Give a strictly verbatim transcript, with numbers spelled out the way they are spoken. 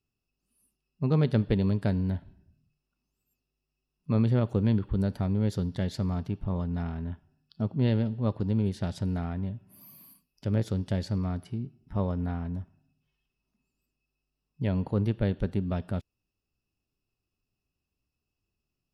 มันก็ไม่จำเป็นเหมือนกันนะมันไม่ใช่ว่าคนไม่มีคุณธรรมไม่สนใจสมาธิภาวนานะไม่ใช่ว่าคนที่ไม่มีศาสนาเนี่ยจะไม่สนใจสมาธิภาวนานะอย่างคนที่ไปปฏิบัติกับ